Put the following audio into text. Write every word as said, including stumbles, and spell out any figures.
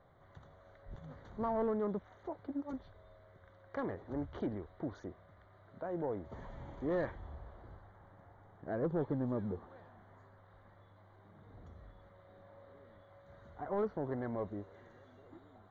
Now alone on the fucking bunch. Come here, let me kill you, pussy. Die boy. Yeah. Are they fucking them up though? I always fucking them up here.